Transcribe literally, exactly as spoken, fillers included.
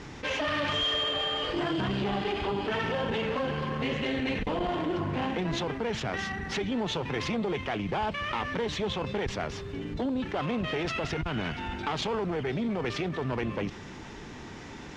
En Sorpresas, seguimos ofreciéndole calidad a precios sorpresas. Únicamente esta semana, a solo nueve mil novecientos noventa y cinco.